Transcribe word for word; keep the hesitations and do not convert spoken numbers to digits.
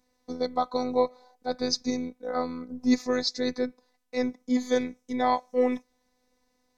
the Bakongo that has been um, deforested, and even in our own